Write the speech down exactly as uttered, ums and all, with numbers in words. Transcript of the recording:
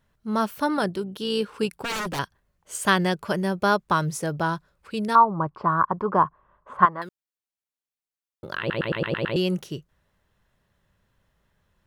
ꯃꯐꯝ ꯑꯗꯨꯒꯤ ꯍꯨꯏꯀꯣꯟꯗ ꯁꯥꯟꯅ ꯈꯣꯠꯅꯕ ꯄꯥꯝꯖꯕ ꯍꯨꯏꯅꯥꯎ ꯃꯆꯥ ꯑꯗꯨꯒ ꯁꯥꯟꯅꯃꯤꯟꯅꯕꯗ ꯅꯨꯡꯉꯥꯏꯅ ꯂꯦꯟꯈꯤ ꯫